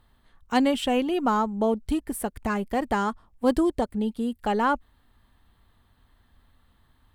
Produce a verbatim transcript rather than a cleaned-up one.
અને શૈલીમાં બૌદ્ધિક સખ્તાઈ કરતાં વધુ તકનીકી કલા